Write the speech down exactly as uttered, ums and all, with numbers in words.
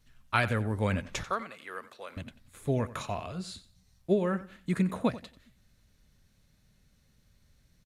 Either we're going to terminate your employment for cause, or you can quit.